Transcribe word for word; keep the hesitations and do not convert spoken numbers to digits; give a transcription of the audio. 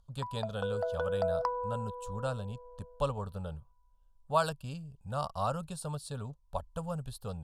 ఆరోగ్య కేంద్రంలో ఎవరైనా నన్ను చూడాలని తిప్పలు పడుతున్నాను. వాళ్ళకి నా ఆరోగ్య సమస్యలు పట్టవు అనిపిస్తోంది.